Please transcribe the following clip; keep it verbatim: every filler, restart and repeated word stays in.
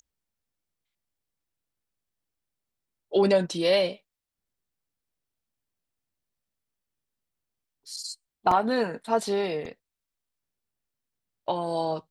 오 년 뒤에? 나는 사실 어